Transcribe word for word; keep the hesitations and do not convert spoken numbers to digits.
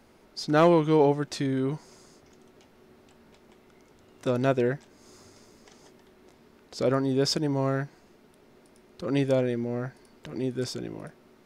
So now we'll go over to the nether. So I don't need this anymore. Don't need that anymore. Don't need this anymore.